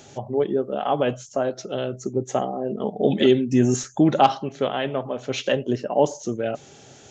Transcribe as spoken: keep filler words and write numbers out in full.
auch nur ihre Arbeitszeit äh, zu bezahlen, um ja. eben dieses Gutachten für einen nochmal verständlich auszuwerten.